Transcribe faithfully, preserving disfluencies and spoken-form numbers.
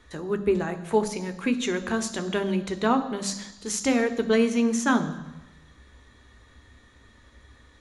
So it would be like forcing a creature accustomed only to darkness to stare at the blazing sun.